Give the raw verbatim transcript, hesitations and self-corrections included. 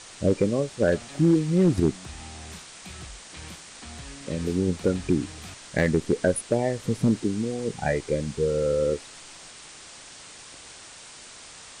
I can also add cool music and remove them too. And if you aspire for something more, I can just